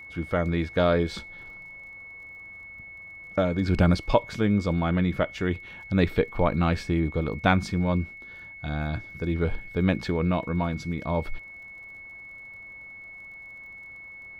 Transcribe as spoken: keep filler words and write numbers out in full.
So we found these guys. Uh, these were done as Poxlings on my Manufactory, and they fit quite nicely. We've got a little dancing one uh, that either if they meant to or not reminds me of